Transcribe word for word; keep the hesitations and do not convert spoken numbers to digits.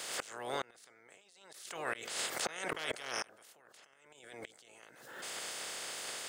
role in this amazing story planned by God before time even began.